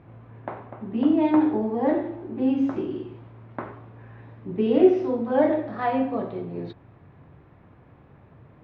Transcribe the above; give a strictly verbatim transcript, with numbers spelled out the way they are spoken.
B N over B C. Base over hypotenuse.